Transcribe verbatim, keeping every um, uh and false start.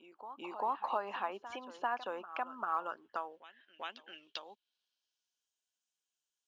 如果佢喺尖沙咀金馬倫道揾唔到